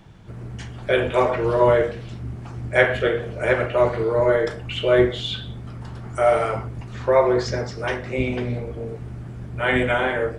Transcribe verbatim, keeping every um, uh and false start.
I hadn't talked to Roy. Actually, I haven't talked to Roy Slates uh, probably since nineteen ninety-nine or